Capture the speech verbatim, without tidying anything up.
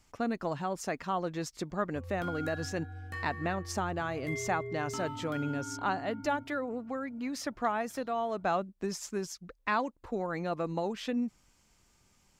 clinical health psychologist, Department of Family Medicine at Mount Sinai in South Nassau, joining us. Uh, doctor, were you surprised at all about this this outpouring of emotion?